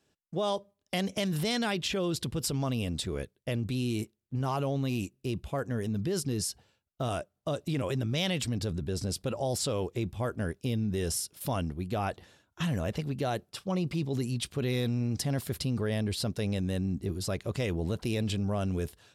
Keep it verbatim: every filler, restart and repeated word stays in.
Well, and and then I chose to put some money into it and be not only a partner in the business, uh, uh, you know, in the management of the business, but also a partner in this fund. We got, I don't know, I think we got twenty people to each put in ten or fifteen grand or something. And then it was like, OK, we'll let the engine run with